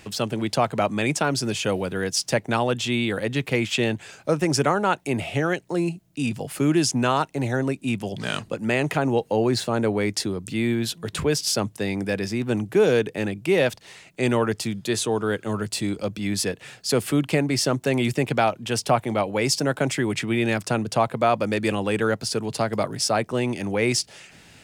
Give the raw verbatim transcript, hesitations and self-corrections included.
of something we talk about many times in the show, whether it's technology or education, other things that are not inherently evil. Food is not inherently evil, no. but mankind will always find a way to abuse or twist something that is even good and a gift in order to disorder it, in order to abuse it. So food can be something, you think about just talking about waste in our country, which we didn't have time to talk about, but maybe in a later episode we'll talk about recycling and waste.